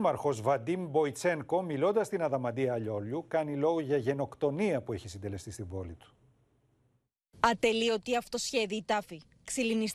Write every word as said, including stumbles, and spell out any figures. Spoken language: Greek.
Δήμαρχος Βαντίμ Μποϊτσένκο, μιλώντας στην Αδαμαντία Αλιόλιου, κάνει λόγο για γενοκτονία που έχει συντελεστεί στην πόλη του. Ατελείωτη αυτοσχέδη η τάφη. Ξυλινιστή